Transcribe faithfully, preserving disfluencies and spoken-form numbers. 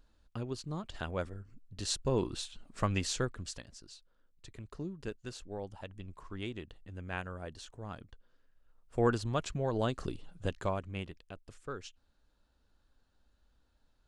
I was not, however, disposed, from these circumstances, to conclude that this world had been created in the manner I described, for it is much more likely that God made it at the first